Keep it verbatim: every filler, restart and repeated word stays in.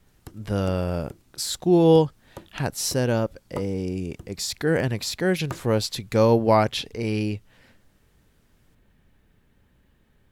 the school had set up a excur- an excursion for us to go watch a